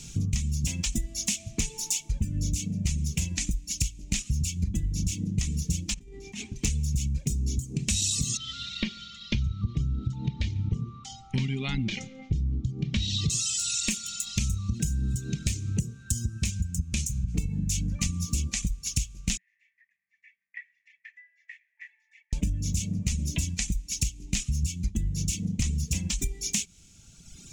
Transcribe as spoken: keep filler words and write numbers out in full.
Storylandia.